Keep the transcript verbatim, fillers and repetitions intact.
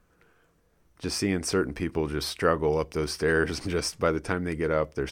just seeing certain people just struggle up those stairs, and just by the time they get up, they're